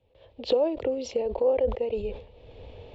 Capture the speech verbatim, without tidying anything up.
джой грузия город гори